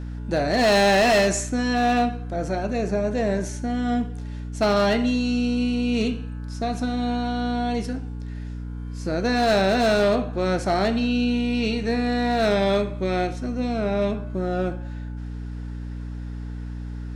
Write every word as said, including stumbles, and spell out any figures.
ദസ പസദ സദസ സാനി സസാനി സ സദ പ സാനി ദ പ സദ പ